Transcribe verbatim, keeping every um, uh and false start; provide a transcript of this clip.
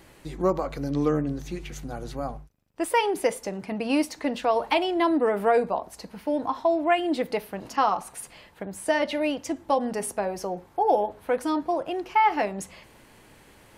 The robot can then learn in the future from that as well. The same system can be used to control any number of robots to perform a whole range of different tasks, from surgery to bomb disposal, or, for example, in care homes.